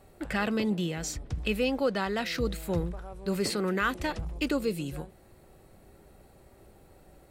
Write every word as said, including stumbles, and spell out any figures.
Carmen Diaz e vengo da La Chaux-de-Fonds, dove sono nata e dove vivo.